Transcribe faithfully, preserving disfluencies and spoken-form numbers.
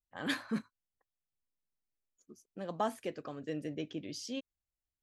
あのなんかバスケとかも全然できるし、